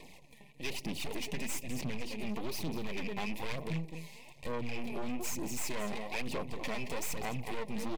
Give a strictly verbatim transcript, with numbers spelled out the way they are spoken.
Richtig, ich spiele jetzt diesmal nicht in Brüssel, sondern in Antwerpen. Ähm, und es ist ja eigentlich auch bekannt, dass Antwerpen so